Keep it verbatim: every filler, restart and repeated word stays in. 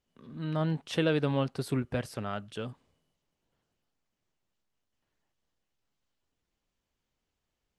Non ce la vedo molto sul personaggio.